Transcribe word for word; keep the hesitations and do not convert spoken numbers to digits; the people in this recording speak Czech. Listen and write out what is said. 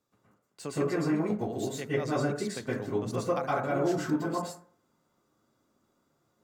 Celkem zajímavý pokus, jak na Z X Spectrum dostat arkadovou shoot'em up